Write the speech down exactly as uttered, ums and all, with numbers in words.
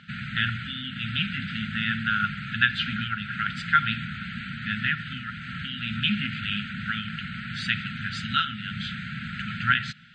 and Paul immediately then, uh, and that's regarding Christ's coming, and therefore Paul immediately wrote Second Thessalonians to address